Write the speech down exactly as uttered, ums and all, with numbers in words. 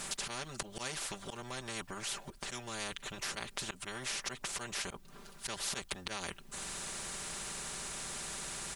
time, the wife of one of my neighbors, with whom I had contracted a very strict friendship, fell sick and died.